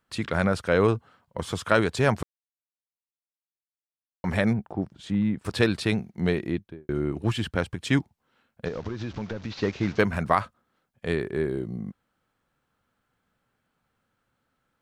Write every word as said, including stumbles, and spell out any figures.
artikler, han har skrevet, og så skrev jeg til ham, om han kunne sige, fortælle ting med et øh, russisk perspektiv. Øh, og på det tidspunkt, der vidste jeg ikke helt, hvem han var. Øh, øh,